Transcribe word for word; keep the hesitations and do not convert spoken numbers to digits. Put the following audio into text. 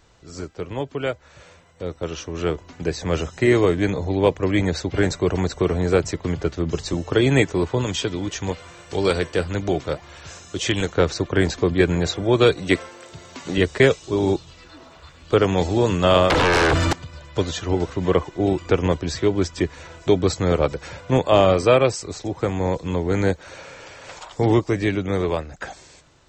з Тернополя. Каже, що вже десь в межах Києва. Він голова правління Всеукраїнської громадської організації Комітет виборців України. І телефоном ще долучимо Олега Тягнебока, очільника Всеукраїнського об'єднання «Свобода», яке перемогло на позачергових виборах у Тернопільській області до обласної ради. Ну, а зараз слухаємо новини у викладі Людмили Ванник.